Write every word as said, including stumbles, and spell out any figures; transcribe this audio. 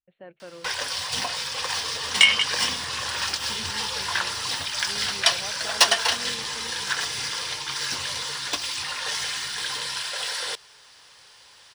सरफरोश। जी, जी, जी, जी। जी, जी, बहुत बार देखी है ये फ़िल्म।